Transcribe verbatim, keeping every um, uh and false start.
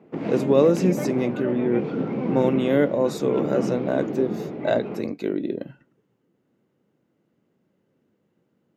As well as his singing career, Mounier also has an active acting career.